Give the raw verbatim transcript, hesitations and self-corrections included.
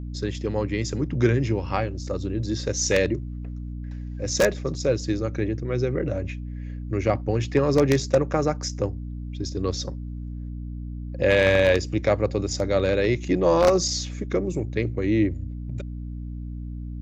A gente tem uma audiência muito grande em Ohio, nos Estados Unidos, isso é sério. É sério, falando sério, vocês não acreditam, mas é verdade. No Japão a gente tem umas audiências até no Cazaquistão, pra vocês terem noção. É, explicar pra toda essa galera aí que nós ficamos um tempo aí